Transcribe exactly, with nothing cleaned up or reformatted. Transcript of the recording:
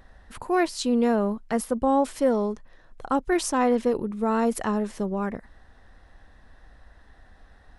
Of course, you know, as the ball filled, the upper side of it would rise out of the water.